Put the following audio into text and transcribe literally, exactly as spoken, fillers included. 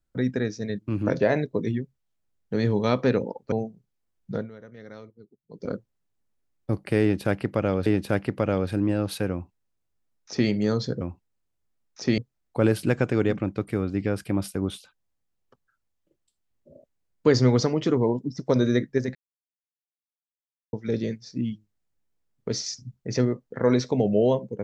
y tres en el, Ujú. allá en el colegio. No me jugaba, pero no, no, no era mi agrado el juego como tal. Ok, o sea que para vos, o sea que para vos el miedo cero. Sí, miedo cero. ¿No? Sí. ¿Cuál es la categoría de pronto que vos digas que más te gusta? Pues me gustan mucho los juegos, ¿viste? Cuando desde, desde que of Legends y pues ese rol es como MOBA, por